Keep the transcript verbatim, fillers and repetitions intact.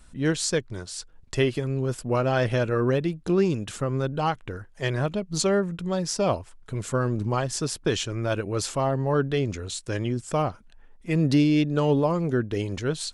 Your sickness, taken with what I had already gleaned from the doctor and had observed myself, confirmed my suspicion that it was far more dangerous than you thought. Indeed, no longer dangerous,